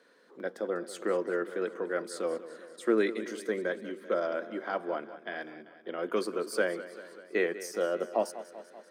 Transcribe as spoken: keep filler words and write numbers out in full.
Neteller and Skrill, their affiliate programs. So it's really interesting that you've uh, you have one, and you know it goes without saying, it's uh, the possibility.